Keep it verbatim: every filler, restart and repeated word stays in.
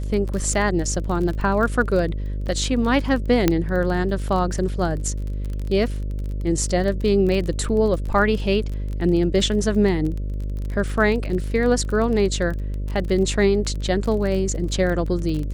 think with sadness upon the power for good that she might have been in her land of fogs and floods, if, instead of being made the tool of party hate and the ambitions of men, her frank and fearless girl nature had been trained to gentle ways and charitable deeds.